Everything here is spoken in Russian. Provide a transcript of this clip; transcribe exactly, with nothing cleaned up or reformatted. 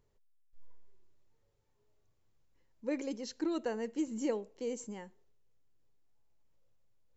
выглядишь круто напиздел песня